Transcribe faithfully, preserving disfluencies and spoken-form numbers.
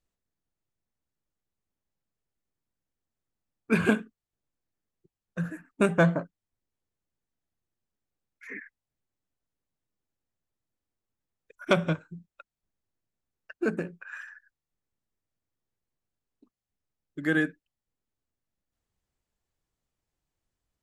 جريت.